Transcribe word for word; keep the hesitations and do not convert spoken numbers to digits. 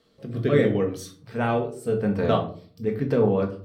Puterea okay. de Worms. Vreau să te întreb. Da. De câte ori